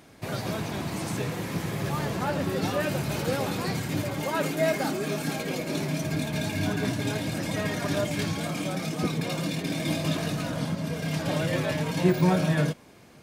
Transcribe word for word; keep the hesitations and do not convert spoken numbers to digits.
Que pode mesmo.